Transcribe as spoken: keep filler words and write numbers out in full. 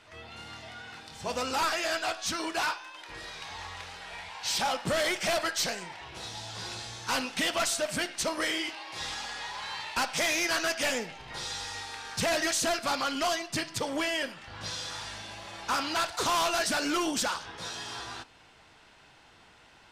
For the Lion of Judah shall break every chain and give us the victory again and again. Tell yourself, I'm anointed to win. I'm not called as a loser.